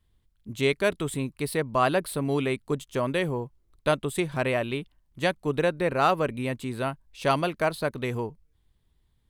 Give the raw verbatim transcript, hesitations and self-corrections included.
ਜੇਕਰ ਤੁਸੀਂ ਕਿਸੇ ਬਾਲਗ ਸਮੂਹ ਲਈ ਕੁਝ ਚਾਹੁੰਦੇ ਹੋ, ਤਾਂ ਤੁਸੀਂ ਹਰਿਆਲੀ ਜਾਂ ਕੁਦਰਤ ਦੇ ਰਾਹ ਵਰਗੀਆਂ ਚੀਜ਼ਾਂ ਸ਼ਾਮਲ ਕਰ ਸਕਦੇ ਹੋ।